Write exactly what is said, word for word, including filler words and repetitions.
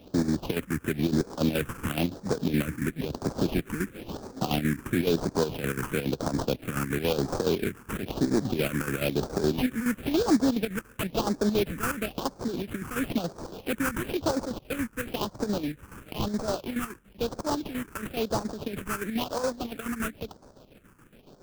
we thought we could really unearth plants that we might look at specifically and create a project of the concept around the world. So it's exceeded beyond our wildest dreams. And you see I'm going to give an example here today. They're absolutely sensational. But the audition process is this afternoon. And, uh, you know, there's twenty or so dancers here today. Not all of them are going to make it.